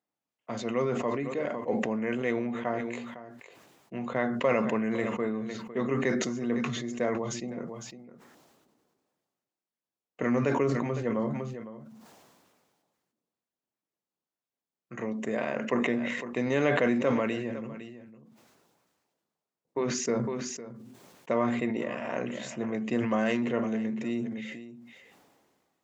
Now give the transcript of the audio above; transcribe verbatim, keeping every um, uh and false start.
hacerlo de fábrica o ponerle un hack, un hack para ponerle juegos. Yo creo que tú sí le pusiste algo así, ¿no? Pero no te acuerdas cómo se llamaba, cómo se llamaba. Rotear, porque tenía la carita amarilla, ¿no? Justo, justo. Estaba genial. Pues le metí el Minecraft, le metí.